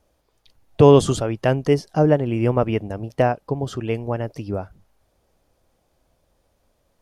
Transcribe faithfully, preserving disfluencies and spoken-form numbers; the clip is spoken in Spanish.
Todos sus habitantes hablan el idioma vietnamita como su lengua nativa.